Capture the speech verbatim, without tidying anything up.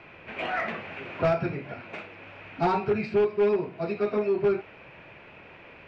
प्राथमिकता आंतरिक स्रोत को अधिकतम उपयोग